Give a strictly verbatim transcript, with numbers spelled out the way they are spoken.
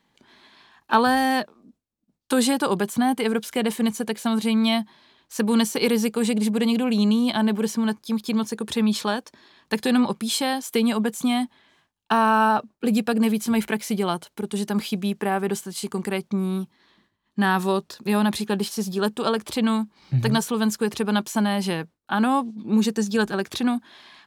Ale to, že je to obecné, ty evropské definice, tak samozřejmě sebou nese i riziko, že když bude někdo líný a nebude se mu nad tím chtít moc jako přemýšlet, tak to jenom opíše stejně obecně a lidi pak neví, co mají v praxi dělat, protože tam chybí právě dostatečně konkrétní návod. Jo, například, když chci sdílet tu elektřinu, mm-hmm. tak na Slovensku je třeba napsané, že ano, můžete sdílet elektřinu,